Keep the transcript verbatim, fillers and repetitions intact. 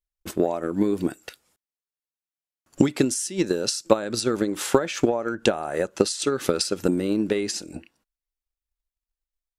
of water movement. We can see this by observing fresh water die at the surface of the main basin.